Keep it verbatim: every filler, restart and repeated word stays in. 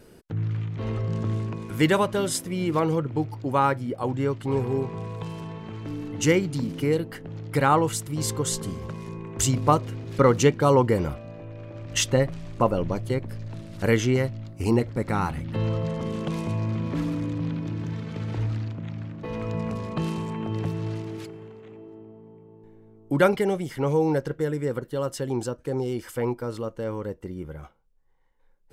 Vydavatelství One Hot Book uvádí audioknihu J D Kirk Království z kostí. Případ pro Jacka Logana. Čte Pavel Batěk, režie Hynek Pekárek. U Duncanových nohou netrpělivě vrtěla celým zadkem jejich Fenka zlatého retrievera.